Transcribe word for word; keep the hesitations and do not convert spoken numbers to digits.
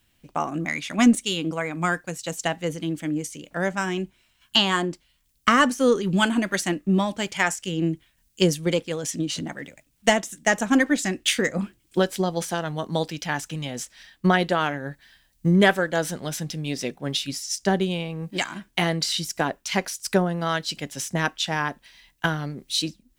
Iqbal and Mary Sherwinski, and Gloria Mark was just up visiting from U C Irvine. And absolutely one hundred percent multitasking is ridiculous and you should never do it. That's that's one hundred percent true. Let's level set on what multitasking is. My daughter never doesn't listen to music when she's studying. Yeah. And she's got texts going on. She gets a Snapchat. Um, she